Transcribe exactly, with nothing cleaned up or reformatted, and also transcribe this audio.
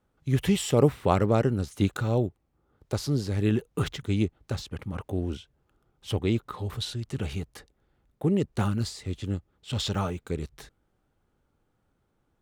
یُتھُے سۄرپھ وارٕ وارٕ نزدیک آو، تسٕنز زہریلہٕ ٲچھ گٔیہِ تس پٮ۪ٹھ مرکوز۔ سۅ گٔیہِ خوفہٕ سۭتۍ رہِتھ، کُنہِ تانس ہیچ نہٕ سۅسراے کٔرِتھ۔